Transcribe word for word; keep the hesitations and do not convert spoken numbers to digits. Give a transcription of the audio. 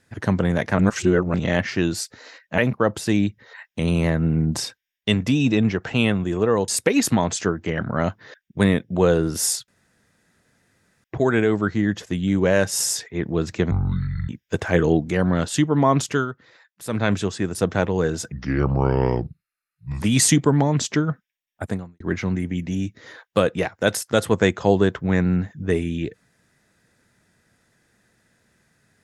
a company that kind of pursued Ronnie Ash's bankruptcy. And indeed, in Japan, the literal Space Monster Gamera, when it was ported over here to the U S, it was given the title Gamera Super Monster. Sometimes you'll see the subtitle as Gamera the Super Monster, I think on the original D V D. But yeah, that's that's what they called it when they